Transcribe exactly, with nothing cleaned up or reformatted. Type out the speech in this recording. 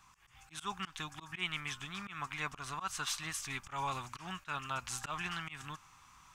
Изогнутые углубления между ними могли образоваться вследствие провалов грунта над сдавленными внутренними